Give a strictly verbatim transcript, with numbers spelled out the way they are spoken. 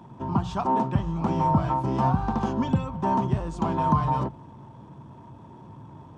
Mash up the thing when you wife, yeah. Me love them, yes, when they wind up.